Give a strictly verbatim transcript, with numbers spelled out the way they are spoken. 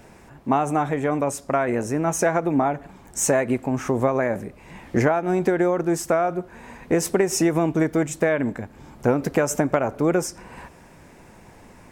mas na região das praias e na Serra do Mar segue com chuva leve. Já no interior do estado, expressiva amplitude térmica, tanto que as temperaturas